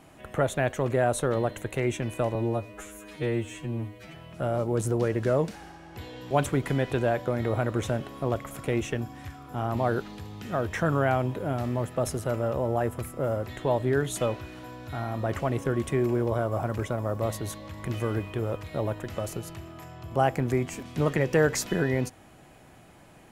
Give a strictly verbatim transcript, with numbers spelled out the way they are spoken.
Compressed natural gas or electrification, felt electrification uh, was the way to go. Once we commit to that, going to one hundred percent electrification, um, our, our turnaround, uh, most buses have a, a life of uh, twelve years, so um, by twenty thirty-two we will have one hundred percent of our buses converted to uh, electric buses. Black and Veatch, looking at their experience,